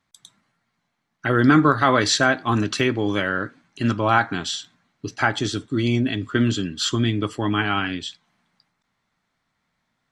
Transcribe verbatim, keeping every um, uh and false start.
I remember how I sat on the table there, in the blackness, with patches of green and crimson swimming before my eyes.